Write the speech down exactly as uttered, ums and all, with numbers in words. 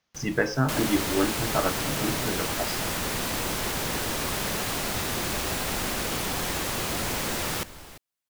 sie besser an die hohen Temperaturen angepasst.